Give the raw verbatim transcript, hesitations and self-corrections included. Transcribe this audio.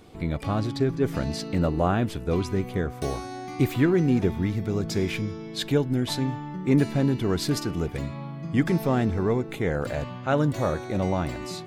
making a positive difference in the lives of those they care for. If you're in need of rehabilitation, skilled nursing, independent or assisted living, you can find Heroic Care at Highland Park in Alliance.